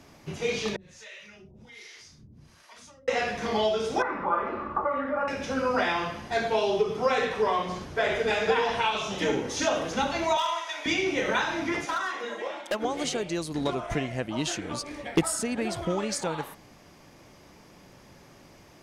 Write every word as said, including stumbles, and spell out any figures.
Invitation that said no quiz. I'm sorry they had to come all this way, buddy, but you're gonna have to turn around and follow the breadcrumbs back to that little house of yours. Chill, there's nothing wrong with them being here. We're having a good time. And while the show deals with a lot of pretty heavy issues, it's C B's horny stone of